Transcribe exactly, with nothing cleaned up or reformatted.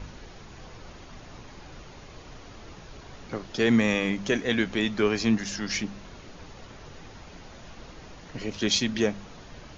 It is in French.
Ok, mais quel est le pays d'origine du sushi? Réfléchis bien.